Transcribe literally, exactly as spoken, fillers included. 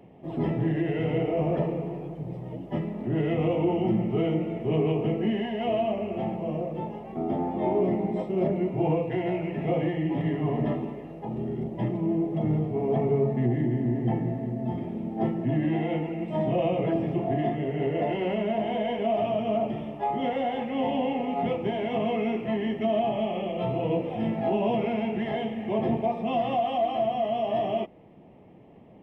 Volviendo a tu pasado.